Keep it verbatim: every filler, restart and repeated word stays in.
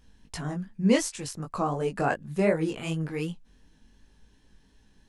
Time, Mistress Macaulay got very angry.